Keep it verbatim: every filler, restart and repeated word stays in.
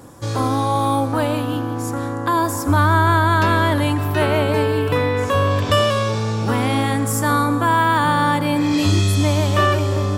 Always a smiling face when somebody needs me.